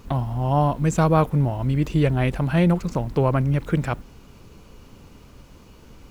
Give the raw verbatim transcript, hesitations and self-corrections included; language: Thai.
อ๋อไม่ทราบว่าคุณหมอมีวิธียังไงทำให้นกทั้งสองตัวมันเงียบขึ้นครับ